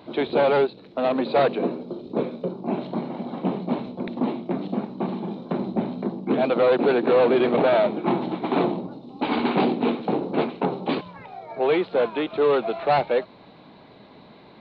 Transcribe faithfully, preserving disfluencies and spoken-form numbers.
two sailors, an army sergeant. And a very pretty girl leading the band. Police have detoured the traffic